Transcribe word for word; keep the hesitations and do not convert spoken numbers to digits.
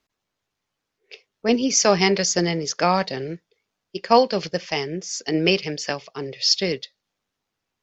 When he saw Henderson in his garden, he called over the fence and made himself understood.